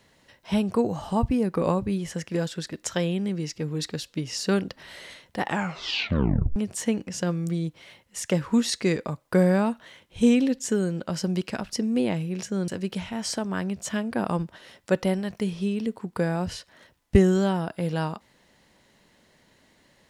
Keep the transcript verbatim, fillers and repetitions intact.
have en god hobby at gå op i, så skal vi også huske at træne, vi skal huske at spise sundt. Der er mange ting, som vi skal huske at gøre hele tiden, og som vi kan optimere hele tiden, så vi kan have så mange tanker om, hvordan at det hele kunne gøres bedre, eller